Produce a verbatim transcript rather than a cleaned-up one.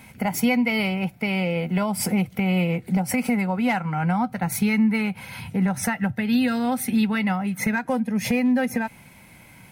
trasciende este, los, este, los ejes de gobierno, ¿no? Trasciende los, los periodos y bueno, y se va construyendo y se va...